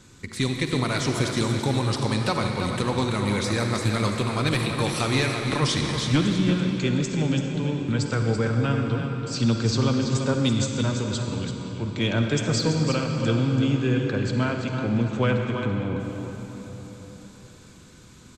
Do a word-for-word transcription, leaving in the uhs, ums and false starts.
Sección que tomará su gestión, como nos comentaba el politólogo de la Universidad Nacional Autónoma de México, Javier Rosines. Yo diría que en este momento no está gobernando, sino que solamente está administrando los problemas, porque ante esta sombra de un líder carismático muy fuerte como